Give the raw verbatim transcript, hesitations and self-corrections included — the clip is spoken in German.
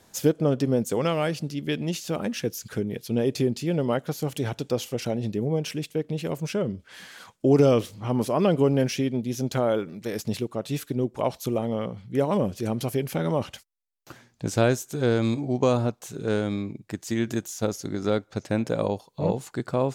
Es wird eine Dimension erreichen, die wir nicht so einschätzen können jetzt. Und eine A T and T und eine Microsoft, die hatte das wahrscheinlich in dem Moment schlichtweg nicht auf dem Schirm. Oder haben aus anderen Gründen entschieden, diesen Teil, der ist nicht lukrativ genug, braucht zu lange, wie auch immer. Sie haben es auf jeden Fall gemacht. Das heißt, ähm, Uber hat ähm, gezielt, jetzt hast du gesagt, Patente auch mhm. aufgekauft.